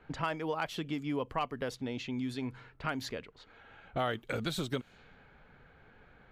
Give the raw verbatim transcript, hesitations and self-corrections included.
time, it will actually give you a proper destination using time schedules. All right, uh, this is going to